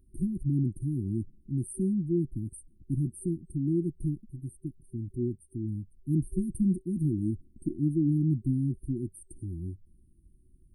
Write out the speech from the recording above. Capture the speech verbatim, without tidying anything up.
caught momentarily in the same vortex that had sought to lure the cat to destruction through its tail, and threatened utterly to overwhelm the bear through its tail.